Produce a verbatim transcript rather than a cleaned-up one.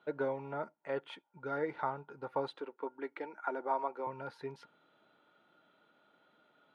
Governor H. Guy Hunt, the first Republican Alabama governor since